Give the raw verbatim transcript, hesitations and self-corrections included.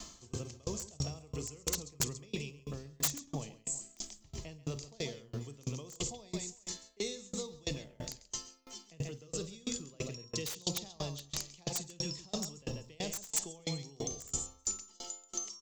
The most amount of reserve tokens remaining earn two points, and the player with the most points is the winner. And for those of you who like an additional challenge, Katsudoku comes with an advanced scoring rules.